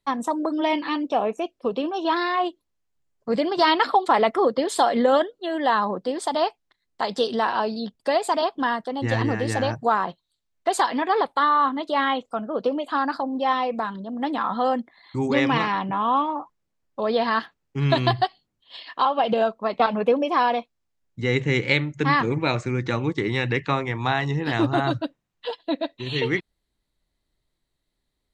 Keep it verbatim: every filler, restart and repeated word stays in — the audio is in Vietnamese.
làm xong bưng lên ăn. Trời ơi, cái hủ tiếu nó dai. Hủ tiếu nó dai, nó không phải là cái hủ tiếu sợi lớn như là hủ tiếu Sa Đéc. Tại chị là ở kế Sa Đéc mà, cho nên chị Dạ ăn hủ dạ tiếu Sa Đéc dạ. hoài. Cái sợi nó rất là to, nó dai. Còn cái hủ tiếu Mỹ Tho nó không dai bằng, nhưng mà nó nhỏ hơn. Gu Nhưng em á. mà nó... Ủa vậy hả? Ừ. Ờ vậy được, vậy chọn hủ tiếu Mỹ Tho đi Vậy thì em tin ha. tưởng vào sự lựa chọn của chị nha, để coi ngày mai như thế nào ha. Vậy thì quyết